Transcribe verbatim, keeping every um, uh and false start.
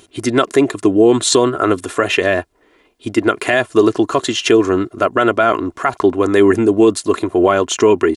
He did not think of the warm sun and of the fresh air. He did not care for the little cottage children that ran about and prattled when they were in the woods looking for wild strawberries.